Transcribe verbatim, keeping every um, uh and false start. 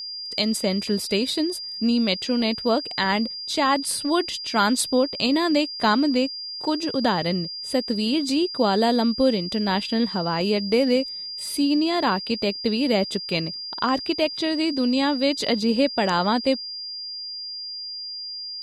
in Central Stations ਨੀ metro network and ਚੈਡਸਵੁੱਡ transport ਇਹਨਾਂ ਦੇ ਕੰਮ ਦੇ ਕੁਝ ਉਦਾਹਰਨ। ਸਤਵੀਰ ਜੀ ਕੁਆਲਾਲੰਪੁਰ ਇੰਟਰਨੈਸ਼ਨਲ ਹਵਾਈ ਅੱਡੇ ਦੇ ਸੀਨੀਅਰ ਆਰਕੀਟੈਕਟ ਵੀ ਰਹਿ ਚੁੱਕੇ ਨੇ। ਆਰਕੀਟੈਕਚਰ ਦੀ ਦੁਨੀਆ ਵਿੱਚ ਅਜਿਹੇ ਪੜਾਵਾਂ ਤੇ